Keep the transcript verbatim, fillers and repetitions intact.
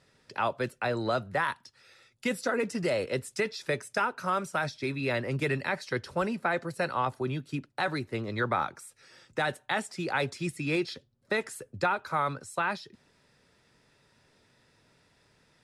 outfits. I love that. Get started today at stitchfix.com slash JVN and get an extra twenty-five percent off when you keep everything in your box. That's S-T-I-T-C-H fix.com slash